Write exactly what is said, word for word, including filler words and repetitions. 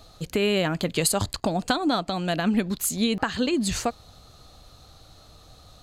était en quelque sorte content d'entendre Mme Leboutillier parler du phoque.